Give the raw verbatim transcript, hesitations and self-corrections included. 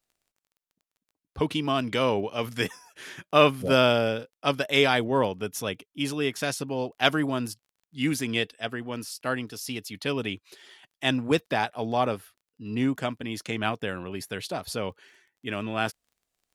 Pokemon Go of the of yeah. the of the A I world that's like easily accessible. Everyone's using it. Everyone's starting to see its utility. And with that, a lot of new companies came out there and released their stuff. So, you know, in the last